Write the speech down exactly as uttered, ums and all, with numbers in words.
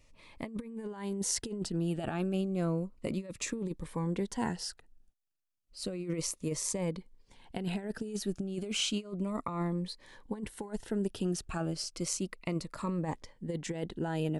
and bring the lion's skin to me that I may know that you have truly performed your task." So Eurystheus said, and Heracles, with neither shield nor arms, went forth from the king's palace to seek and to combat the dread lion of